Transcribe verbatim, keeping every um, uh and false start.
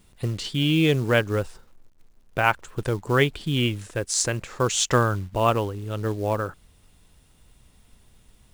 And he and Redruth backed with a great heave that sent her stern bodily under water.